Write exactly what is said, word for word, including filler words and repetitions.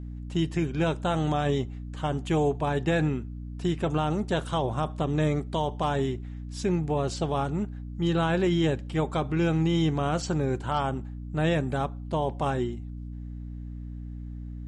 ที่ถูกเลือกตั้งใหม่ท่านโจไบเดนที่กำลังจะเข้ารับตำแหน่งต่อไปซึ่งบอสวรรค์มีรายละเอียดเกี่ยวกับเรื่องนี้มาเสนอทานในอันดับต่อไป